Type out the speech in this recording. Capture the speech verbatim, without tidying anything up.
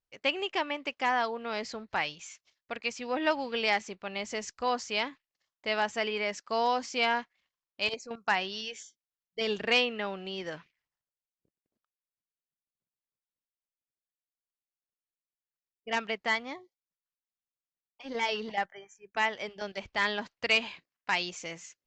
técnicamente cada uno es un país, porque si vos lo googleás y pones Escocia, te va a salir Escocia, es un país del Reino Unido. Gran Bretaña es la isla principal en donde están los tres países.